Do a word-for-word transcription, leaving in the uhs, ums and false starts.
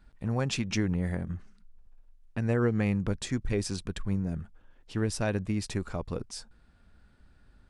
And when she drew near him, and there remained but two paces between them, he recited these two couplets.